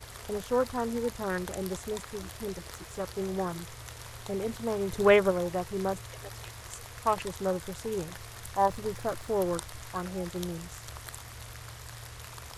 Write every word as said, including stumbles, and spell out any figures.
In a short time he returned, and dismissed his attendants excepting one, and intimating to Waverley that he must imitate this cautious mode of proceeding, all to be cut forward on hands and knees.